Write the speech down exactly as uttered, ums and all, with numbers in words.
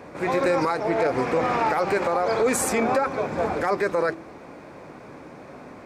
পিটিতে মারপিটা হইতো, কালকে তারা ওই সিনটা কালকে তারা